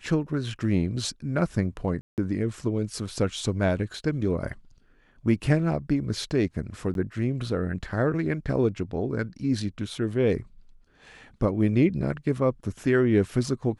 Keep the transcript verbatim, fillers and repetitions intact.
children's dreams, nothing points to the influence of such somatic stimuli. We cannot be mistaken, for the dreams are entirely intelligible and easy to survey. But we need not give up the theory of physical